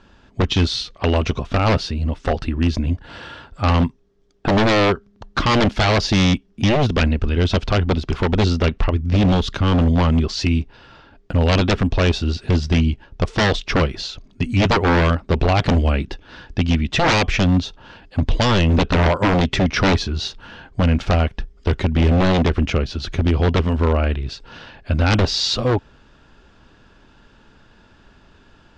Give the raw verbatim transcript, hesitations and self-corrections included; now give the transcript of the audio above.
which is a logical fallacy, you know, faulty reasoning. Um, another common fallacy used by manipulators, I've talked about this before, but this is like probably the most common one you'll see in a lot of different places, is the, the false choice, the either or, the black and white. They give you two options, implying that there are only two choices, when in fact there could be a million different choices. It could be a whole different varieties. And that is so